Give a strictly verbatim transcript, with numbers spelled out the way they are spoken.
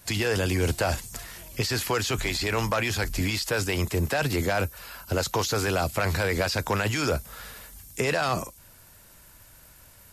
Costilla de la Libertad. Ese esfuerzo que hicieron varios activistas de intentar llegar a las costas de la Franja de Gaza con ayuda. Era